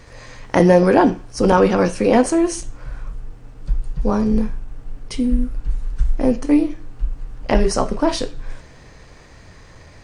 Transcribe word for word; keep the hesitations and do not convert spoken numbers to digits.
And then we're done. So now we have our three answers. One, two, and three. And we've solved the question.